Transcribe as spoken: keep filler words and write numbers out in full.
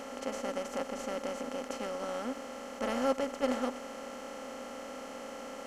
just so this episode doesn't get too long. But I hope it's been helpful.